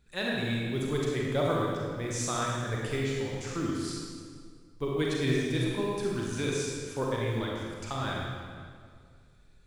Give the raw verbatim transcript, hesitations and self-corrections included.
enemy with which a government may sign an occasional truce, but which it is difficult to resist for any length of time.